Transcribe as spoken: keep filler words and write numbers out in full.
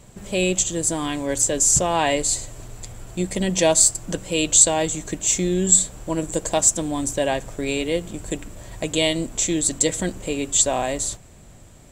page design where it says size, you can adjust the page size. You could choose one of the custom ones that I've created. You could again choose a different page size.